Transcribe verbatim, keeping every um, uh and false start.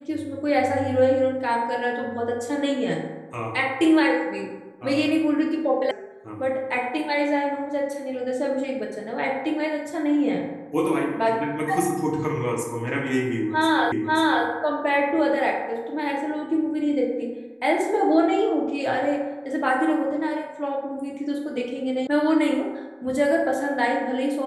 कि उसमें कोई ऐसा हीरो या हीरोइन काम कर रहा है जो बहुत अच्छा नहीं है, हाँ एक्टिंग वाइज भी। मैं ये हाँ नहीं बोल रही कि पॉपुलर, हाँ। But acting wise I know मुझे अच्छा नहीं लगता। जैसे अभिषेक बच्चन है, वो एक्टिंग वाइज अच्छा नहीं है। वो तो भाई मैं, मैं खुद बाकी सपोर्ट करूंगा उसको, मेरा भी यही व्यू है। हाँ हाँ, कंपेयर टू अदर एक्टर्स तो मैं ऐसे लोगों की मूवी नहीं देखती। एल्स मैं वो नहीं हूँ कि अरे जैसे बाकी लोग होते हैं ना, अरे फ्लॉप मूवी थी तो उसको देखेंगे नहीं, मैं वो नहीं हूँ। मुझे अगर पसंद आई, भले ही सौ